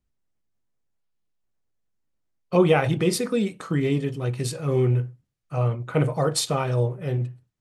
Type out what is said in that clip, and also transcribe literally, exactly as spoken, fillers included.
Oh yeah, he basically created like his own um, kind of art style and